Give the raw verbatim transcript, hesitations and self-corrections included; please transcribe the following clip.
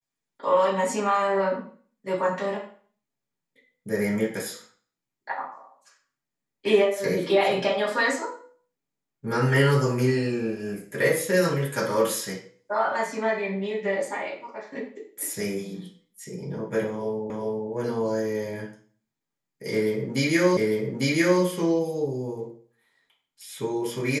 O encima de, ¿de cuánto era? De diez mil pesos. No. ¿Y eso, sí, ¿qué, en qué año fue eso? Más o menos dos mil trece, dos mil catorce. No, encima diez mil de esa época. Sí, sí, no, pero no, bueno, eh, eh, vivió, eh, vivió su, su, su vida.